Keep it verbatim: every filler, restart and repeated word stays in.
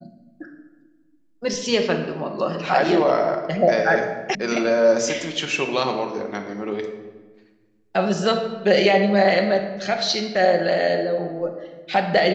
ميرسي يا فندم، والله الحقيقة. ايوه. آه، الست بتشوف شغلها برضه، يعني هنعمله ايه؟ آه، بالظبط. يعني ما ما تخافش انت، ل- لو حد